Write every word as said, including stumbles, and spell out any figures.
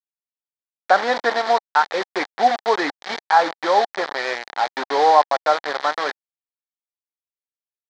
También tenemos a este Gumbo de G I Joe que me ayudó a pasar mi hermano